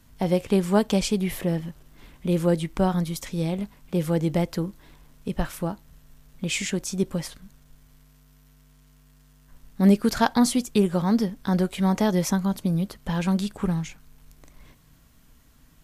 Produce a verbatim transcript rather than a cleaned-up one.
avec les voies cachées du fleuve, les voies du port industriel, les voies des bateaux, et parfois les chuchotis des poissons. On écoutera ensuite Île Grande, un documentaire de cinquante minutes par Jean-Guy Coulanges.